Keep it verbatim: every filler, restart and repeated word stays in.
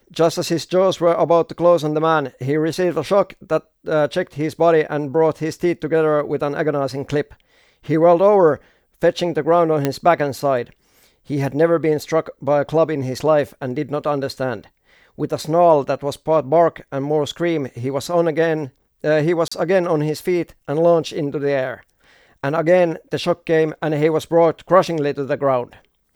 Just as his jaws were about to close on the man, he received a shock that uh, checked his body and brought his teeth together with an agonizing clip. He rolled over, fetching the ground on his back and side. He had never been struck by a club in his life and did not understand. With a snarl that was part bark and more scream, he was on again. Uh, he was again on his feet and launched into the air. And again the shock came and he was brought crushingly to the ground.